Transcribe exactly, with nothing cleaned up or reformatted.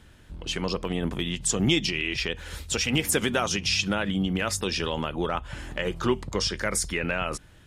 Właściwie może powinienem powiedzieć, co nie dzieje się, co się nie chce wydarzyć na linii miasto Zielona Góra, klub koszykarski Enea.